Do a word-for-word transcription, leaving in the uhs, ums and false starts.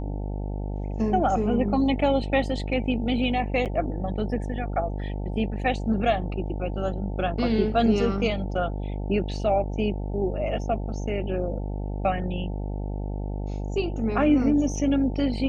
Sei lá, fazer Portanto, como naquelas festas que é tipo, imagina a festa, não estou a dizer que seja o caso, mas tipo a festa de branco e tipo é toda a gente de branco, ou tipo hum, anos yeah. oitenta e o pessoal tipo, era só para ser uh, funny. Sim, também é Ai, eu vi verdade. uma cena muito gira